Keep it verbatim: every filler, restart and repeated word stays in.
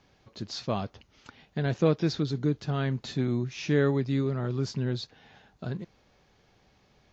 Tzfat. And I thought this was a good time to share with you and our listeners an